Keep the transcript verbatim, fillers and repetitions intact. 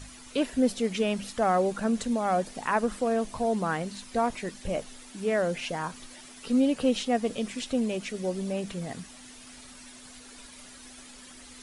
If Mister James Starr will come tomorrow to the Aberfoyle Coal Mines, Dochart Pit, Yarrow Shaft, communication of an interesting nature will be made to him.